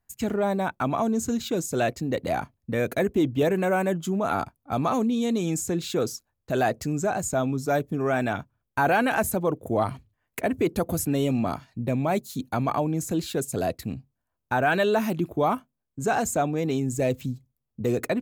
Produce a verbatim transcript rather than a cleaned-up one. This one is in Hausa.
hasken rana a ma'aunin Celsius talatin da ɗaya. Daga ƙarfe biyar na ranar Juma'a a ma'aunin yanayin Celsius talatin za a samu zafin rana. A ranar Asabar kuwa, ƙarfe takwas na yamma da maki a ma'aunin Celsius talatin. A ranar Lahadi kuwa, za a samu yanayin zafi daga ƙarfe